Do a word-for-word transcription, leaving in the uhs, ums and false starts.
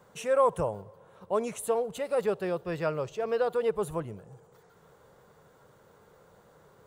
sierotą. Oni chcą uciekać od tej odpowiedzialności, a my na to nie pozwolimy.